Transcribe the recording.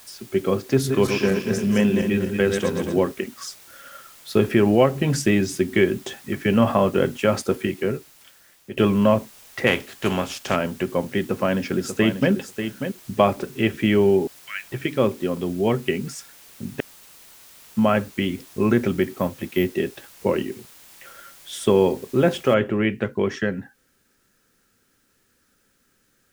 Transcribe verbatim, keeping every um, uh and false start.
because this quotient is mainly based on the workings. So if your workings is good, if you know how to adjust the figure, it will not take too much time to complete the financial statement. statement. But if you find difficulty on the workings, that might be a little bit complicated for you. So let's try to read the question